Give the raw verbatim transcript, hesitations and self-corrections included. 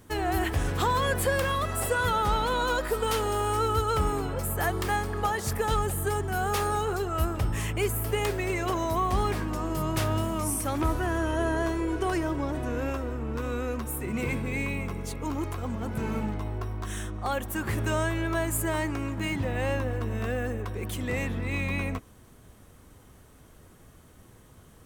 Hatıram saklı, senden başkasını istemiyorum. Sana ben doyamadım, seni hiç unutamadım. Artık dönmesen bile beklerim.